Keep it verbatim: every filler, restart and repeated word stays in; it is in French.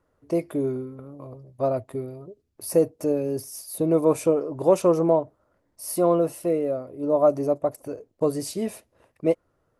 C'était que, euh, voilà, que cette, euh, ce nouveau cho- gros changement, si on le fait, euh, il aura des impacts positifs, mais